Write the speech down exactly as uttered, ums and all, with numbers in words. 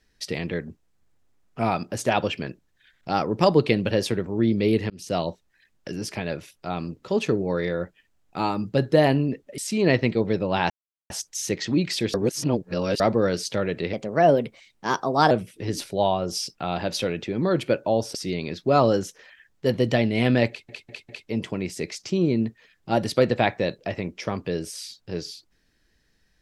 standard um, establishment uh, Republican, but has sort of remade himself as this kind of um, culture warrior. Um, but then seen, I think, over the last six weeks or so, rubber has started to hit the road. Uh, a lot of his flaws uh, have started to emerge, but also seeing as well as that the dynamic in twenty sixteen, uh, despite the fact that I think Trump is has